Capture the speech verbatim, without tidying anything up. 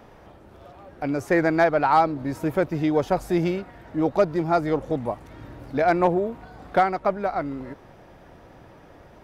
أن السيد النائب العام بصفته وشخصه يقدم هذه الخطبة، لأنه كان قبل أن